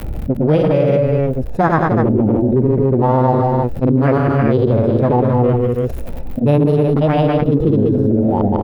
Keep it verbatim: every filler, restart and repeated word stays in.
with some laws and market, then they try to